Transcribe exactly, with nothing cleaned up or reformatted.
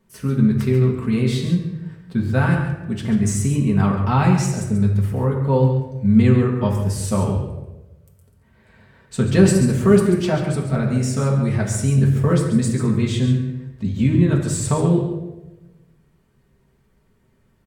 through the material creation to that which can be seen in our eyes as the metaphorical mirror of the soul. So just in the first two chapters of Paradiso, we have seen the first mystical vision, the union of the soul